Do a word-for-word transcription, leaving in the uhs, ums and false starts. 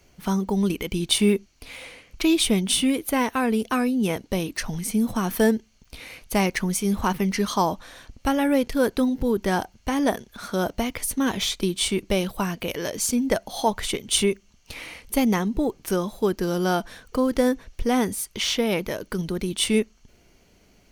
方公里的地区。这一选区在二零二一年被重新划分。在重新划分之后，巴拉瑞特东部的 Ballan 和 Beck-Smash 地区被划给了新的 Hawke 选区，在南部则获得了 Golden Plains Shire 的更多地区。